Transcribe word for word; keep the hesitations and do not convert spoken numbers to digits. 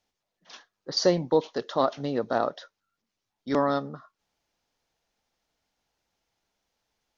the same book that taught me about Urim